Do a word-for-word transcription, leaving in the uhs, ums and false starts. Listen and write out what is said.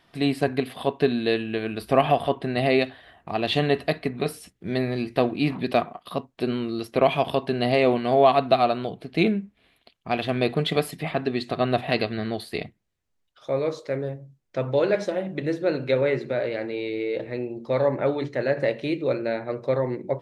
ليه يسجل في خط ال... ال... الاستراحة وخط النهاية، علشان نتأكد بس من التوقيت بتاع خط الاستراحة وخط النهاية، وإن هو عدى على النقطتين، علشان ما يكونش بس في حد بيشتغلنا في حاجة من النص يعني. خلاص تمام. طب بقول لك صحيح، بالنسبة للجواز بقى يعني، هنكرم أول ثلاثة أكيد ولا هنكرم